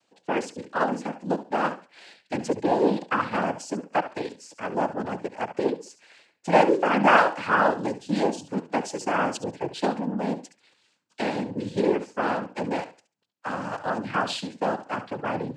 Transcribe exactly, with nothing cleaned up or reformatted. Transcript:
First, because I look back, and today I have some updates. I love when I get updates. Today we find out how the teenage group exercise with her children went, and we hear from Annette uh, on how she felt after writing